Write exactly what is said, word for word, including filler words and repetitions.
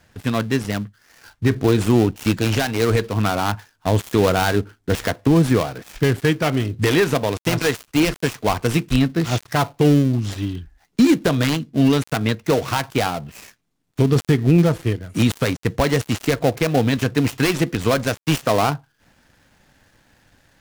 no final de dezembro. Depois o Tica, em janeiro, retornará ao seu horário das quatorze horas. Perfeitamente. Beleza, Bola? Sempre às terças, quartas e quintas. Às quatorze. E também um lançamento que é o Hackeados. Toda segunda-feira. Isso aí. Você pode assistir a qualquer momento. Já temos três episódios. Assista lá.